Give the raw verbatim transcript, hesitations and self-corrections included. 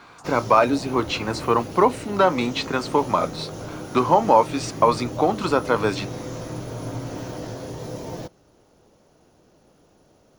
Trabalhos e rotinas foram profundamente transformados. Do home office aos encontros através de